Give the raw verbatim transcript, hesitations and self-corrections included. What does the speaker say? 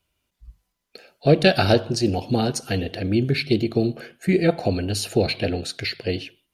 Heute erhalten Sie nochmals eine Terminbestätigung für Ihr kommendes Vorstellungsgespräch.